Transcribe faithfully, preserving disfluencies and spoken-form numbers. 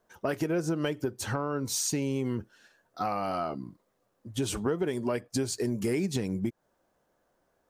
Like, it doesn't make the turn seem um, just riveting, like just engaging.